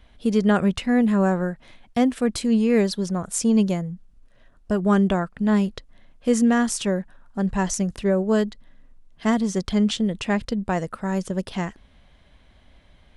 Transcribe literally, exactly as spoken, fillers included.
He did not return, however, and for two years was not seen again. But one dark night, his master, on passing through a wood, had his attention attracted by the cries of a cat.